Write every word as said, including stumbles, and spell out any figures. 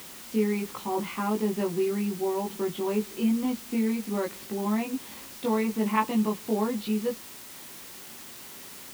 series called How Does a Weary World Rejoice? In this series, we're exploring stories that happened before Jesus